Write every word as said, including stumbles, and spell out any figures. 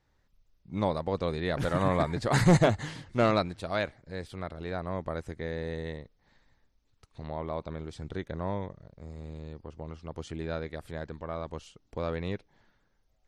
No, tampoco te lo diría, pero no nos lo han dicho. No nos lo han dicho. A ver, es una realidad, ¿no? Parece que, como ha hablado también Luis Enrique, ¿no? Eh, pues bueno, es una posibilidad de que a final de temporada pues pueda venir.